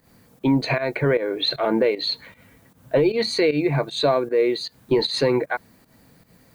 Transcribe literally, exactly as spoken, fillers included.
entire careers on this. And you say you have solved this in sync.